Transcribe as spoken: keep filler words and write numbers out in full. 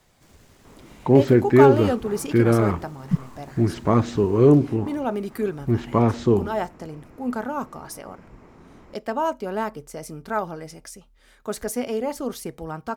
Com certeza terá um espaço amplo, um espaço kun ajattelin, kuinka raakaa se on. Että valtio lääkitsee sinut rauhalliseksi, koska se ei resurssipulan takia